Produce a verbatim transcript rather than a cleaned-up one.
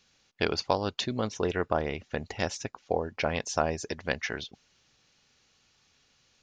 It was followed two months later by a "Fantastic Four Giant-Size Adventures".